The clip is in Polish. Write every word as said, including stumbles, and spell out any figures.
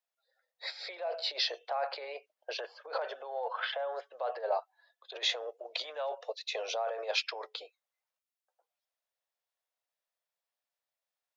Chwila ciszy takiej, że słychać było chrzęst badyla, który się uginał pod ciężarem jaszczurki.